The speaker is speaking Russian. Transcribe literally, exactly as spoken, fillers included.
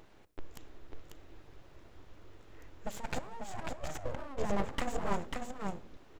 Казань, Казань.